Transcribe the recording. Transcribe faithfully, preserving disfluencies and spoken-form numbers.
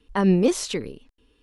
a mystery.